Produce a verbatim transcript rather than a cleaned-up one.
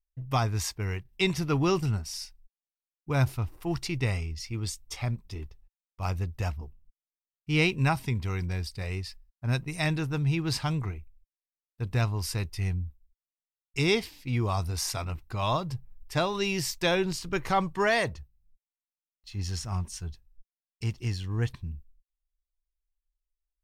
by the Spirit into the wilderness, where for forty days he was tempted by the devil. He ate nothing during those days, and at the end of them he was hungry. The devil said to him, "If you are the Son of God, tell these stones to become bread." Jesus answered, "It is written,